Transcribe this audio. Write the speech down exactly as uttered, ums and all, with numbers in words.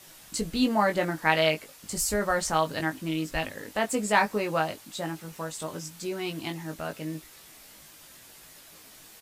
to be more democratic, to serve ourselves and our communities better. That's exactly what Jennifer Forstall is doing in her book. And